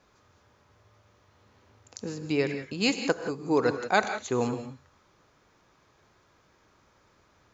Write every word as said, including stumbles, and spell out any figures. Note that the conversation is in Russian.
сбер есть такой город артем